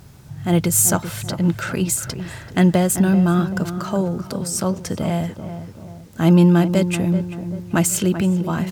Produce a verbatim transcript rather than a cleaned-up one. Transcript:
and it is soft and creased, and bears no mark of cold or salted air. I am in my bedroom, my sleeping wife